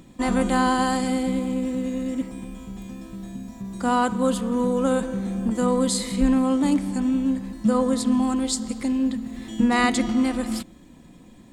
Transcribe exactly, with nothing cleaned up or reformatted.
never died. God was ruler, though his funeral lengthened, though his mourners thickened, magic never